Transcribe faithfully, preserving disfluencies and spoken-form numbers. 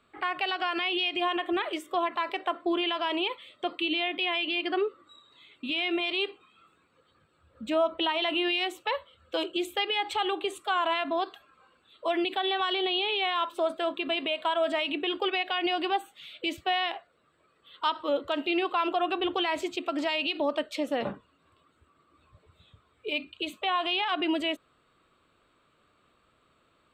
हटा के लगाना है, ये ध्यान रखना, इसको हटा के तब पूरी लगानी है तो क्लियरिटी आएगी एकदम। ये मेरी जो प्लाई लगी हुई है इस पर, तो इससे भी अच्छा लुक इसका आ रहा है बहुत, और निकलने वाली नहीं है। ये आप सोचते हो कि भाई बेकार हो जाएगी, बिल्कुल बेकार नहीं होगी, बस इस पर आप कंटिन्यू काम करोगे बिल्कुल ऐसी चिपक जाएगी बहुत अच्छे से। एक इस पे आ गई है, अभी मुझे